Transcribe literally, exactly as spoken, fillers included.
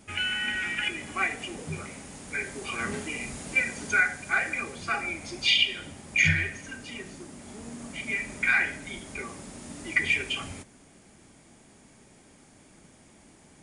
卖座的那部好莱坞电影，电子战还没有上映之前，全世界是铺天盖地的一个宣传。